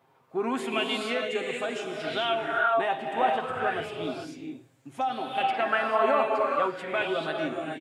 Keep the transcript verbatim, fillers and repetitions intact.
kuruhusu madini yetu yanufaishe nchi zao na yakituacha tukiwa maskini. Mfano, katika maeneo yote ya uchimbaji wa madini